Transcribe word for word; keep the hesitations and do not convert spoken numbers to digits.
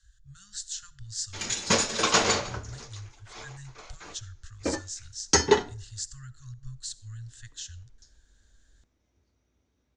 Most troublesome is the bringing of any departure processes in historical books or in fiction.